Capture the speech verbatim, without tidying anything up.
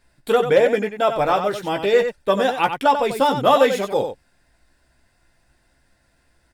માત્ર બે મિનિટના પરામર્શ માટે તમે આટલા પૈસા ન લઈ શકો.